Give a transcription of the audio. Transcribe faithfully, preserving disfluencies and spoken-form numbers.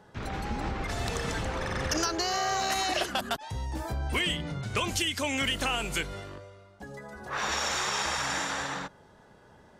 なんでーウィードンキーコングリターンズ。